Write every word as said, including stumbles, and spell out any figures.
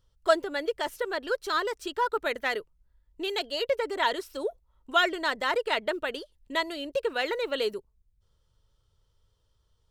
కొంతమంది కస్టమర్లు చాలా చికాకు పెడతారు. నిన్న గేటు దగ్గర అరుస్తూ, వాళ్ళు నా దారికి అడ్డం పడి, నన్ను ఇంటికి వెళ్ళనివ్వలేదు.